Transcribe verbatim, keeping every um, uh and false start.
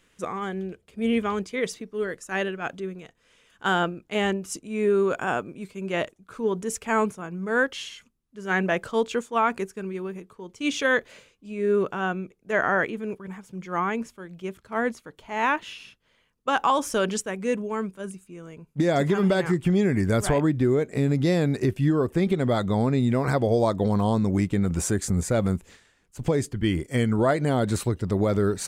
on community volunteers, people who are excited about doing it. Um, and you um, you can get cool discounts on merch designed by Culture Flock. It's going to be a wicked cool T-shirt. You um, there are even we're going to have some drawings for gift cards for cash, but also just that good warm fuzzy feeling. Yeah, giving back to the community. That's right. Why we do it. And again, if you are thinking about going and you don't have a whole lot going on the weekend of the sixth and the seventh, it's a place to be. And right now, I just looked at the weather.